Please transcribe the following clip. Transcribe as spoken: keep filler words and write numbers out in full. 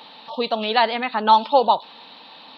คุยตรงนี้ได้ไหมคะน้องโทรบอก